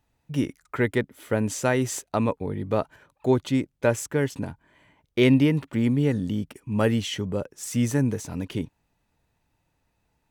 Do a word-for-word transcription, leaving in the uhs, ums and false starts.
ꯒꯤ cricket franchise ꯑꯃ ꯑꯣꯏꯔꯤꯕ ꯀꯣꯆꯤ ꯇꯁꯀꯔꯁꯅ ꯏꯟꯗꯤꯌꯟ ꯄ꯭ꯔꯤꯃꯤꯌꯔ ꯂꯤꯒ ꯃꯔꯤ ꯁꯨꯕ ꯁꯤꯖꯟꯗ ꯁꯥꯟꯅꯈꯤ꯫